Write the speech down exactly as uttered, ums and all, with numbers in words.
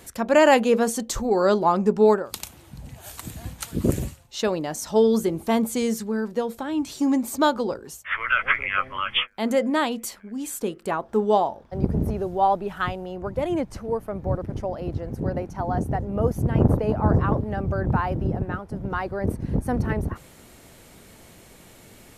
Cabrera gave us a tour along the border, showing us holes in fences where they'll find human smugglers. We're not picking up much. And at night, we staked out the wall. And you can see the wall behind me. We're getting a tour from Border Patrol agents where they tell us that most nights they are outnumbered by the amount of migrants, sometimes